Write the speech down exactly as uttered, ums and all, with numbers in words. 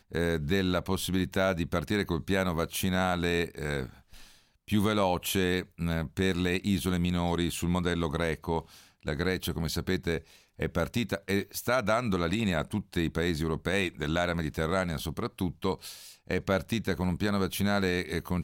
eh, della possibilità di partire col piano vaccinale eh, più veloce eh, per le isole minori sul modello greco. La Grecia, come sapete, è partita e sta dando la linea a tutti i paesi europei, dell'area mediterranea soprattutto, è partita con un piano vaccinale eh, con